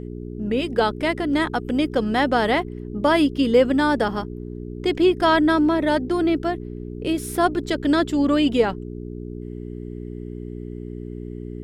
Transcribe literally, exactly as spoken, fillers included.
में गाह्कै कन्नै अपने कम्मै बारै ब्हाई किले बनाऽ दा हा ते फ्ही कारनामा रद्द होने पर एह् सब चकनाचूर होई गेआ।